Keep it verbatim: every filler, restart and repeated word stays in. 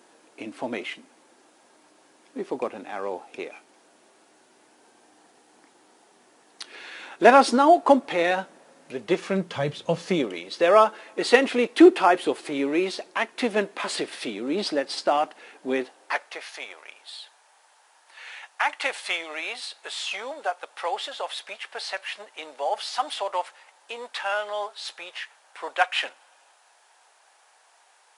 information. We forgot an arrow here. Let us now compare the different types of theories. There are essentially two types of theories, active and passive theories. Let's start with active theories. Active theories assume that the process of speech perception involves some sort of internal speech production.